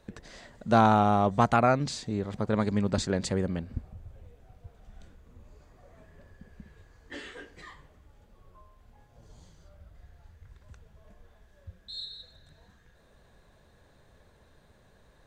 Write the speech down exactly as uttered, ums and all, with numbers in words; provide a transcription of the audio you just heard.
de veterans i respectarem aquest minut de silenci, evidentment.